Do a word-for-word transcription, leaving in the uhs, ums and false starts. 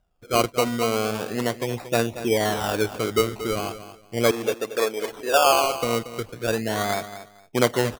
Está como una constancia de solvencia en la biblioteca de la universidad, tenemos que sacar una, una constancia